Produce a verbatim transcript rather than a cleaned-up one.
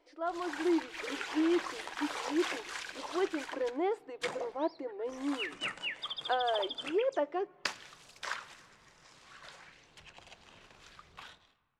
Йшла можливість і квіти, і квіти, і потім принести і подарувати мені. А є така